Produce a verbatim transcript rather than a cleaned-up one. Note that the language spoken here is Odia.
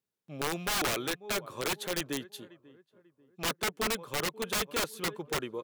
ମୁଁ ମୋ ୱାଲେଟଟା ଘରେ ଛାଡ଼ି ଦେଇଚି । ମତେ ପୁଣି ଘରକୁ ଯାଇକି ଆସିବାକୁ ପଡ଼ିବ ।